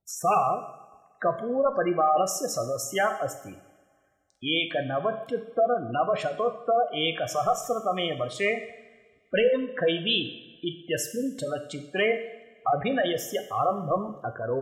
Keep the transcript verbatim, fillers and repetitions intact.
सा कपूरपरिवारस्य सदस्या अस्ति। एकनवत्युत्तरनवशतोत्तर एकसहस्रतमे वर्षे प्रेम कैदी इत्यस्मिन् चलच्चित्रे अभिनयस्य आरम्भम् अकरोत्।